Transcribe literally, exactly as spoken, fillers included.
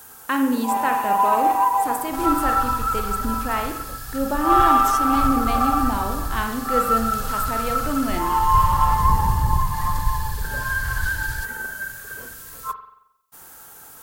आंनि स्टार्टआपआव सासे भेन्सार केपिटेलिस्टनिफ्राय गोबां रां थिसननाय मोननायनि उनाव आं गोजोन थासारियाव दंमोन।